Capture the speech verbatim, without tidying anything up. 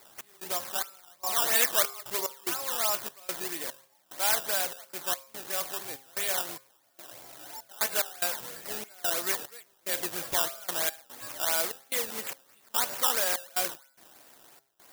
انداختن ما یعنی آتوبازی همون آتوبازی دیگه. بعد اتفاقی بسیار خوب نیست. بعد این ریک که بیزنس پارتنرمه ریک هشت ساله از